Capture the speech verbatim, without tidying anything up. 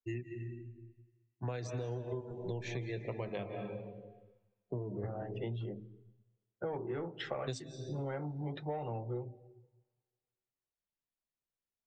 mas não, não cheguei a trabalhar com Uber. Ah, entendi. Eu, eu te falar Esse... que não é muito bom não, viu?